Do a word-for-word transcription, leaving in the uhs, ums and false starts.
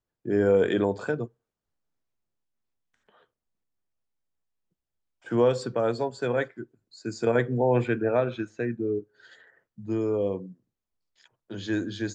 et heu et l'entraide. Tu vois? C'est par exemple, c'est vrai que c'est c'est vrai que moi, en général, j'essaye de de, hem, j'ai j'ess